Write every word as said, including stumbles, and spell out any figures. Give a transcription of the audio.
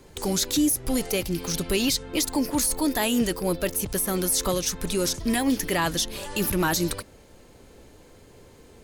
Com os quinze politécnicos do país, este concurso conta ainda com a participação das escolas superiores não integradas, enfermagem de